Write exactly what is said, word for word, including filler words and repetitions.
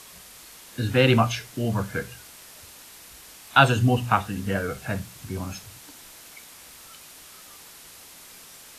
is very much overcooked, as is most pasta you get out of a tin, to be honest.